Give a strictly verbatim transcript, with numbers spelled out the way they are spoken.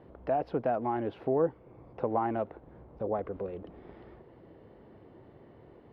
That's what that line is for, to line up the wiper blade.